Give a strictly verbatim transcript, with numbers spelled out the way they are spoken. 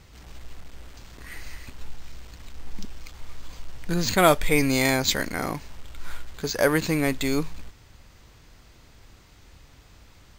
This is kind of a pain in the ass right now, because everything I do